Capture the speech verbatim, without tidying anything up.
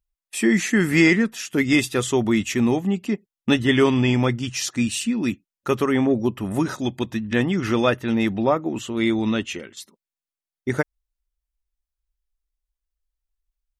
все еще верят, что есть особые чиновники, наделенные магической силой, которые могут выхлопотать для них желательные блага у своего начальства.